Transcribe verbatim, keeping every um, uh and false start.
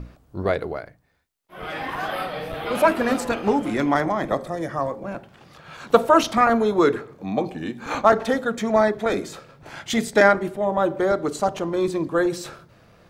right away. It was like an instant movie in my mind. I'll tell you how it went. The first time we would monkey, I'd take her to my place. She'd stand before my bed with such amazing grace.